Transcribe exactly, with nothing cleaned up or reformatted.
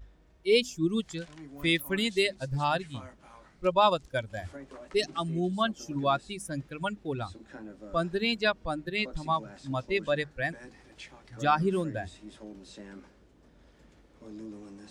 एह् शुरू च फेफड़ें दे अधार गी प्रभावत करदा ऐ ते अमूमन शुरुआती संक्रमण कोला पंदरें जां पंदरें थमां मते ब'रे परैंत्त जाहिर होंदा ऐ।